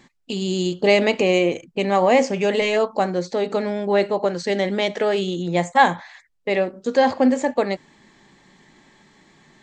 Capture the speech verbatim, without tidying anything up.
Y créeme que, que no hago eso. Yo leo cuando estoy con un hueco, cuando estoy en el metro y, y ya está. Pero tú te das cuenta esa conexión.